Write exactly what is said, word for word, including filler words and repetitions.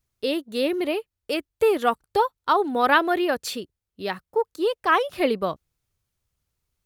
ଏ ଗେମ୍‌ରେ ଏତେ ରକ୍ତ ଆଉ ମରାମରି ଅଛି । ୟାକୁ କିଏ କାଇଁ ଖେଳିବ?